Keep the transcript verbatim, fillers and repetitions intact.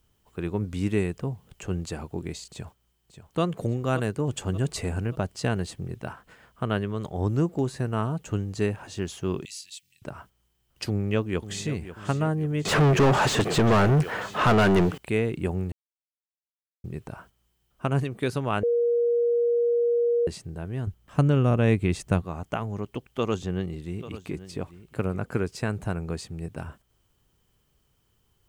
그리고 미래에도 존재하고 계시죠. 또한 공간에도 전혀 제한을 받지 않으십니다. 하나님은 어느 곳에나 존재하실 수 있으십니다. 중력 역시 하나님이 창조하셨지만 하나님께 영향입니다. 하나님께서 만드신다면 하늘나라에 계시다가 땅으로 뚝 떨어지는 일이 있겠죠. 그러나 그렇지 않다는 것입니다.